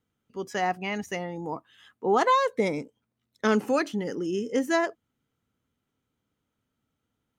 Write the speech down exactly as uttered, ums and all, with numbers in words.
people to Afghanistan anymore. But what I think, unfortunately, is that